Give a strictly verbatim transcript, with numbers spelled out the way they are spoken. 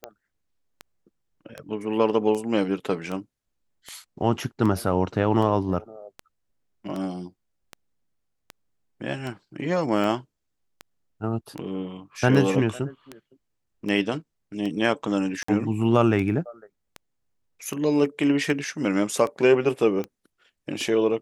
E, buzullarda bozulmayabilir tabii canım. O çıktı mesela ortaya, onu aldılar. Ha. Yani iyi ama ya. Evet. Ee, şey Sen ne olarak düşünüyorsun neyden? Ne, ne hakkında ne bu düşünüyorum? buzullarla ilgili? Pusulayla ilgili bir şey düşünmüyorum. Hem saklayabilir tabii. Yani şey olarak